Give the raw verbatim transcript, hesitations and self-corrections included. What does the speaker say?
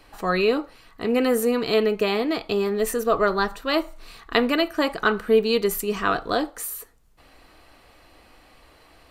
for you. I'm going to zoom in again, and this is what we're left with. I'm going to click on preview to see how it looks.